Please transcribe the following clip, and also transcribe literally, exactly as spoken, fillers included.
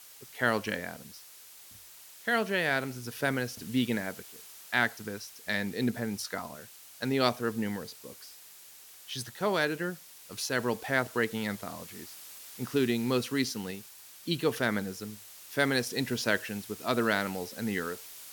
with Carol J. Adams. Carol J. Adams is a feminist vegan advocate, activist, and independent scholar, and the author of numerous books. She's the co-editor of several path-breaking anthologies, including, most recently, Ecofeminism, Feminist Intersections with Other Animals and the Earth,